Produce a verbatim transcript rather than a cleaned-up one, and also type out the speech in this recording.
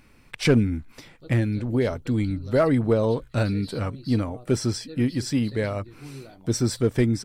And we are doing very well. And, uh, you know, this is, you, you see, where this is the things